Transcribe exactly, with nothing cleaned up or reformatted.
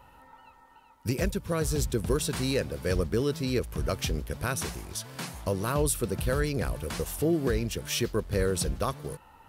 The Enterprise's diversity and availability of production capacities allows for the carrying out of the full range of ship repairs and dock work